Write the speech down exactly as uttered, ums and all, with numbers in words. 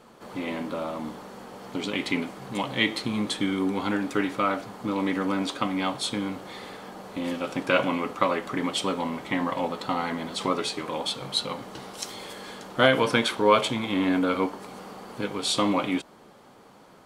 and um, there's an eighteen to one thirty-five millimeter lens coming out soon, and I think that one would probably pretty much live on the camera all the time, and it's weather sealed also. So, alright, well, thanks for watching, and I hope it was somewhat useful.